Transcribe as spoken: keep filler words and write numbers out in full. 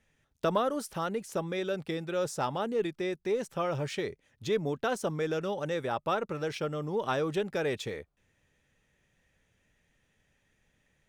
તમારું સ્થાનિક સંમેલન કેન્દ્ર સામાન્ય રીતે તે સ્થળ હશે જે મોટા સમ્મેલનો અને વ્યાપાર પ્રદર્શનોનું આયોજન કરે છે.